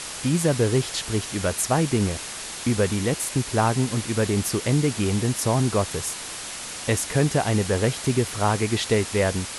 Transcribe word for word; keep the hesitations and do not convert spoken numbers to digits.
Dieser Bericht spricht über zwei Dinge: über die letzten Plagen und über den zu Ende gehenden Zorn Gottes. Es könnte eine berechtigte Frage gestellt werden: